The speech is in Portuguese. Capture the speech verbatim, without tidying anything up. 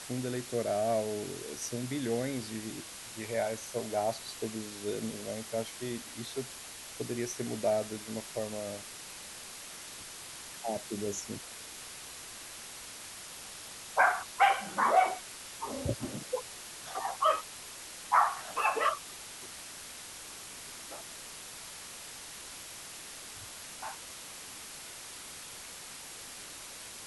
fundo eleitoral, são bilhões de, de reais que são gastos todos os anos, né? Então acho que isso poderia ser mudado de uma forma rápida, assim.